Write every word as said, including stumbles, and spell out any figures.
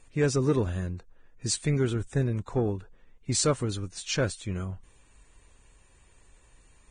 He has a little hand. His fingers are thin and cold. He suffers with his chest, you know.